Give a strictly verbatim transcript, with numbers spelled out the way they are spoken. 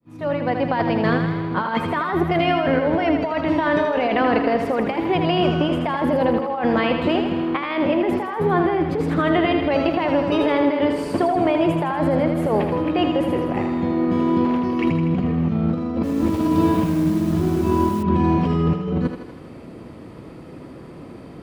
Story பற்றி பார்த்தீங்கன்னா ஸ்டார்ஸ்க்குனே ஒரு ரொம்ப இம்பார்ட்டண்ட்டான ஒரு இடம் இருக்குது. So definitely these stars gonna go on my tree and இந்த ஸ்டார்ஸ் வந்து just hundred and twenty five rupees and there is so many stars in it. So take this is where.